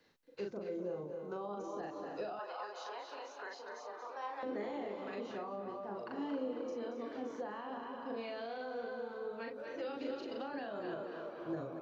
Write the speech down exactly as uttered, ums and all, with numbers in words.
Eu também não. Nossa, eu, olha, eu tinha aqueles crush na época quando eu era, né, mais jovem e tal. Ai, os meus vão casar, coreano, vai ser uma vida tipo dorama. Não.